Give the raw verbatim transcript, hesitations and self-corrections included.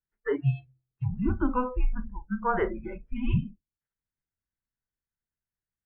Tại vì chủ yếu tôi coi phim bình thường tôi coi để giải trí.